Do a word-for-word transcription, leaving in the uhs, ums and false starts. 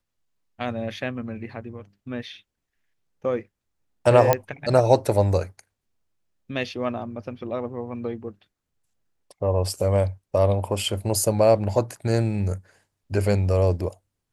انا شامم الريحه دي برضه، ماشي. طيب. انا آه هحط انا تعال. هحط فان دايك. ماشي، وانا عامه في الاغلب هو فان دايك برضه. خلاص تمام، تعال نخش في نص الملعب، نحط اتنين ديفندرات بقى.